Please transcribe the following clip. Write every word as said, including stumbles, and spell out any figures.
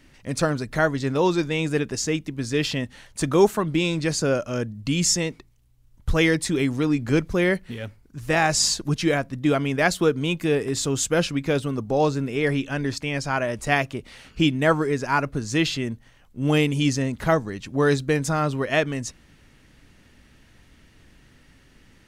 in terms of coverage. And those are things that at the safety position, to go from being just a, a decent player to a really good player, yeah. that's what you have to do. I mean, that's what Minkah is so special, because when the ball's in the air, he understands how to attack it. He never is out of position when he's in coverage, where it's been times where Edmonds